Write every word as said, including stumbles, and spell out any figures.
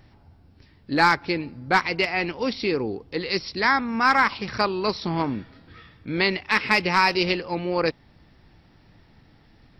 لكن بعد أن أسروا الإسلام ما راح يخلصهم من أحد هذه الأمور